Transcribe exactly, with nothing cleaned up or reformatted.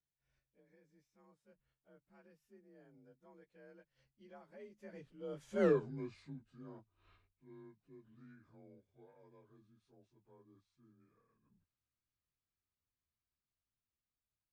Résistance palestinienne dans laquelle il a réitéré le ferme soutien de, de l'Iran à la résistance palestinienne.